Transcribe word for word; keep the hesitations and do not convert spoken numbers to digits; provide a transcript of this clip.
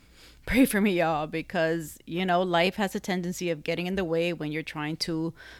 Pray for me, y'all, because, you know, life has a tendency of getting in the way when you're trying to